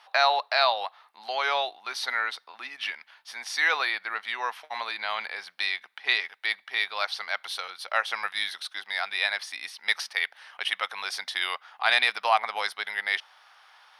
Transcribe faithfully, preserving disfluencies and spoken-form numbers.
L L, Loyal Listeners Legion. Sincerely, the reviewer formerly known as Big Pig. Big Pig left some episodes, or some reviews, excuse me, on the N F C East mixtape, which people can listen to on any of the Block on the Boys Bleeding Green Nation